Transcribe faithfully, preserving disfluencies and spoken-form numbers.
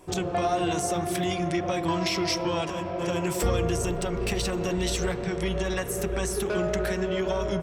Ball ist am Fliegen wie bei Grundschulsport. Deine Freunde sind am Kichern, denn ich rappe wie der letzte Beste und du keinen Jura über